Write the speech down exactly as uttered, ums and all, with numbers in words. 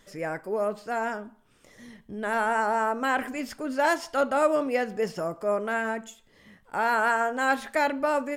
Jak łosa na marchwisku za stodołą jest wysoko nać, a nasz karbowy